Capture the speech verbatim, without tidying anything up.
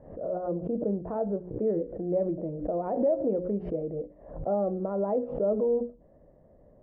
um, keeping positive spirits and everything. So I definitely appreciate it. Um, my life struggles,